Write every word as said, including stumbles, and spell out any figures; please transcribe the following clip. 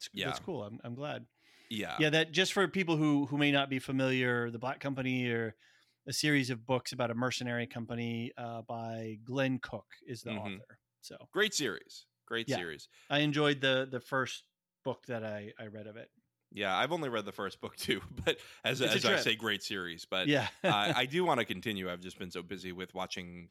It's, yeah. That's cool. I'm I'm glad. Yeah. Yeah. That just for people who, who may not be familiar, The Black Company, or a series of books about a mercenary company uh, by Glenn Cook is the mm-hmm. author. So great series. Great yeah. series. I enjoyed the, the first book that I, I read of it. Yeah, I've only read the first book too, but as, as I say, great series. But yeah. uh, I do want to continue. I've just been so busy with watching